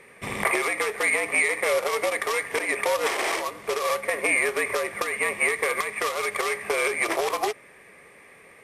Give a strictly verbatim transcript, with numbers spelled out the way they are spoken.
Vico three Yankee Echo, have I got it correct, sir? You're spotted one, but I can hear you. Vico three Yankee Echo, make sure I have it correct, sir. You're portable.